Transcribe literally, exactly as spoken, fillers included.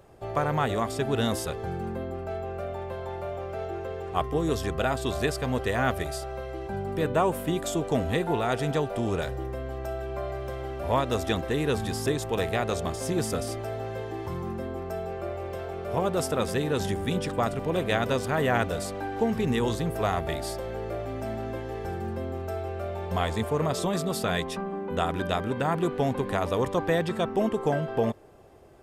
para maior segurança. Apoios de braços escamoteáveis. Pedal fixo com regulagem de altura. Rodas dianteiras de seis polegadas maciças. Rodas traseiras de vinte e quatro polegadas raiadas, com pneus infláveis. Mais informações no site w w w ponto casa ortopédica ponto com ponto br.